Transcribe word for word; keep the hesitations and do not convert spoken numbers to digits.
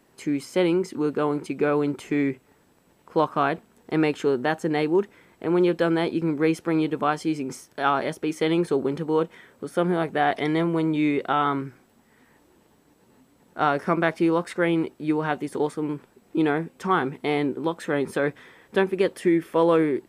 to settings, we're going to go into clock hide and make sure that that's enabled. And when you've done that, you can respring your device using uh, S B settings or Winterboard or something like that. And then when you um, uh, come back to your lock screen, you will have this awesome, you know, time and lock screen. So don't forget to follow